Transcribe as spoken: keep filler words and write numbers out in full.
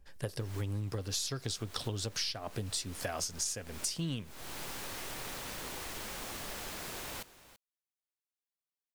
that the Ringling Brothers Circus would close up shop in two thousand seventeen.